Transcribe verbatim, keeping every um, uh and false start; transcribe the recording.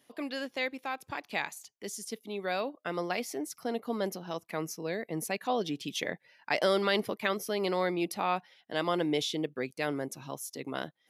Welcome to the Therapy Thoughts podcast. This is Tiffany Rowe. I'm a licensed clinical mental health counselor and psychology teacher. I own Mindful Counseling in Orem, Utah, and I'm on a mission to break down mental health stigma.